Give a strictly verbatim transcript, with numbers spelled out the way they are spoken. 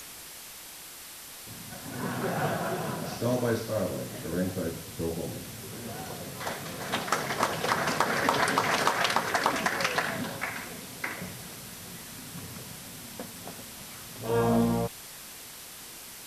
Star by Starlight, arranged by Bill Holman.